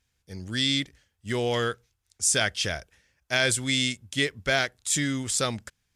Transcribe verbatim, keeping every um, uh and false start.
and read your Sack Chat. As we get back to some